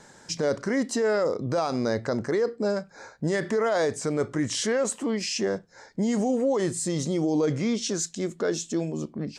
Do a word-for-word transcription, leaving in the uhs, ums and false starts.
Открытие, данное конкретное, не опирается на предшествующее, не выводится из него логически в качестве умозаключения.